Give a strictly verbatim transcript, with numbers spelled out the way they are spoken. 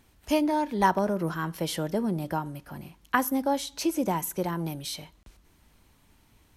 پندار لبا رو رو هم فشرده و نگام میکنه. از نگاش چیزی دستگیرم نمیشه.